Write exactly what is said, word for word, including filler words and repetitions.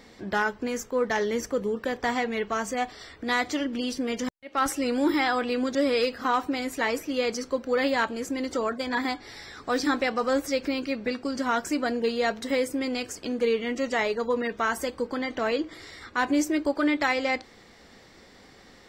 Darkness को, dullness को दूर करता है। मेरे पास है नेचुरल ब्लीच में जो है मेरे पास लीमू है, और लीमू जो है एक हाफ मैंने स्लाइस लिया है, जिसको पूरा ही आपने इसमें निचोड़ देना है। और यहाँ पे आप बबल्स देख रहे हैं कि बिल्कुल झाग सी बन गई है। अब जो है इसमें नेक्स्ट इंग्रेडिएंट जो जाएगा वो मेरे पास है कोकोनट ऑयल। आपने इसमें कोकोनट ऑयल ऐड